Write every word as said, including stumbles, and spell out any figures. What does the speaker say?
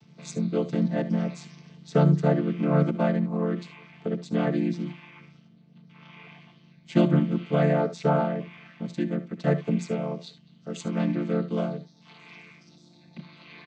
Some built-in head nets. Some try to ignore the biting hordes, but it's not easy. Children who play outside must either protect themselves or surrender their blood.